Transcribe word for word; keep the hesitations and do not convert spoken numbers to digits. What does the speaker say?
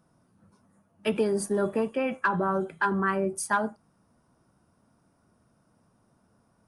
It is located about a mile south